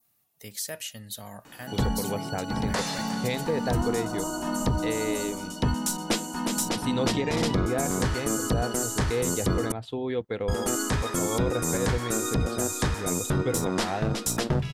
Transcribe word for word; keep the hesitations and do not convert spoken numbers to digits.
The exceptions are uso por WhatsApp diciendo, gente de tal colegio, eh, si no quieren estudiar, no quieren tratar, no sé qué, ya es problema suyo, pero por favor respétenme, no sé qué, o sea, algo súper normal.